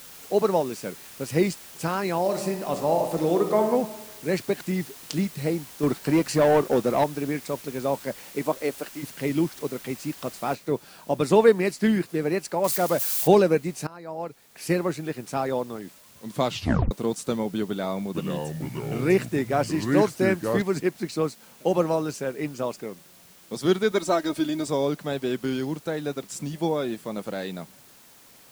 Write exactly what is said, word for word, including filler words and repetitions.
Oberwalliser. Das heisst, zehn Jahre sind als verloren gegangen, respektive die Leute haben durch Kriegsjahre oder andere wirtschaftliche Sachen einfach effektiv keine Lust oder keine Zeit zu festen. Aber so wie wir jetzt durch, wie wir jetzt Gas geben, holen wir die zehn Jahre sehr wahrscheinlich in zehn Jahren noch auf. Und fast trotzdem ob Jubiläum oder nicht? Richtig, es ist Richtig, trotzdem das fünfundsiebzigste Oberwalliser in Salzgrund. Was würdet ihr sagen, Philino, so allgemein, wie beurteilen ihr das Niveau von den Vereinen?